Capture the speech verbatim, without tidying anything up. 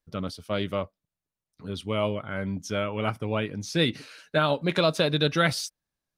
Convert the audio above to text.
done us a favour as well, and uh, we'll have to wait and see. Now, Mikel Arteta did address